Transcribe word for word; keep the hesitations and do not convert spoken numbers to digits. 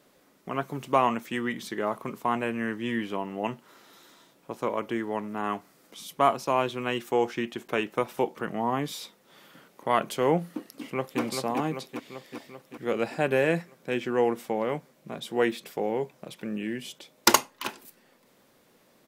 When I come to buy one a few weeks ago, I couldn't find any reviews on one, so I thought I'd do one now. It's about the size of an A four sheet of paper, footprint wise. Quite tall. If you look inside, you've got the head here, there's your roll of foil, that's waste foil, that's been used.